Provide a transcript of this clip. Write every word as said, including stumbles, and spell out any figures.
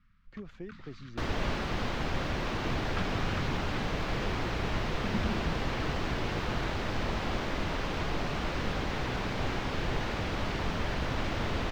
Que fait précisément ?